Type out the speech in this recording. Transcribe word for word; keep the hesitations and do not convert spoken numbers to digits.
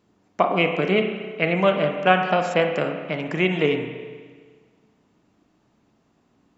Parkway Parade, Animal and Plant Health Centre and Green Lane.